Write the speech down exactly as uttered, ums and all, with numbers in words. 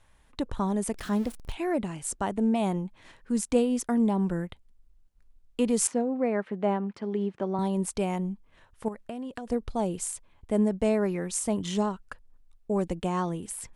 looked upon as a kind of paradise by the men whose days are numbered. It is so rare for them to leave the lion's den for any other place than the barriers Saint Jacques or the galleys.